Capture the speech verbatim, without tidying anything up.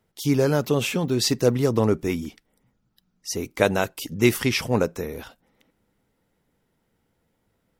qu'il a l'intention de s'établir dans le pays. Ces Kanaks défricheront la terre.